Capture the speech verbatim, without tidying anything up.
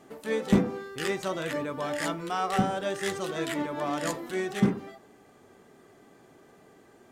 fusil. Il sort depuis le bois, camarade, c'est sort depuis le bois, donc fusil.